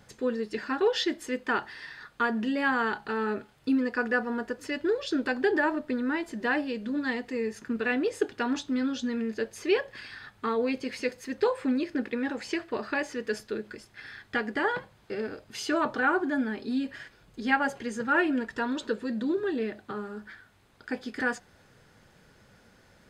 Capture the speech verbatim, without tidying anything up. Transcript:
Используйте хорошие цвета, а для э, именно когда вам этот цвет нужен, тогда да, вы понимаете, да, я иду на это из компромисса, потому что мне нужен именно этот цвет, а у этих всех цветов, у них, например, у всех плохая светостойкость. Тогда э, все оправдано, и я вас призываю именно к тому, чтобы вы думали, э, какие краски